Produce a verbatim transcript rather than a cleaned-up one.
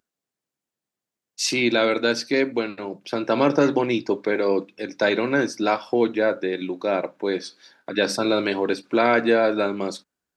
Sí, la verdad es que, bueno, Santa Marta es bonito, pero el Tayrona es la joya del lugar, pues allá están las mejores playas, las más